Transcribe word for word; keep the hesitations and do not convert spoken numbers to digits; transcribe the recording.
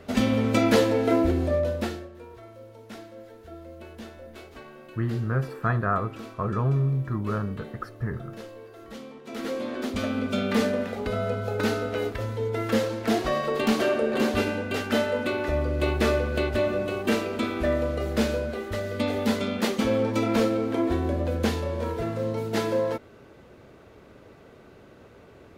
We must find out how long to run the experiment.